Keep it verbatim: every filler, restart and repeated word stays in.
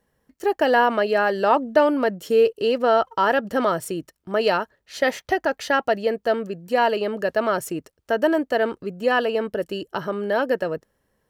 चित्रकला मया लाक्डौन् मध्ये एव आरब्धमासीत् मया षष्ठकक्षापर्यन्तं विद्यालयं गतमासीत् तदनन्तरं विद्यालयं प्रति अहं न गतवती